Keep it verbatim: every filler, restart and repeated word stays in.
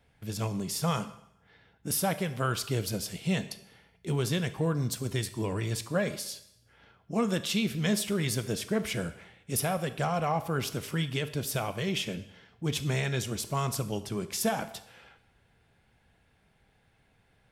of his only Son. The second verse gives us a hint. It was in accordance with his glorious grace. One of the chief mysteries of the Scripture is how that God offers the free gift of salvation, which man is responsible to accept.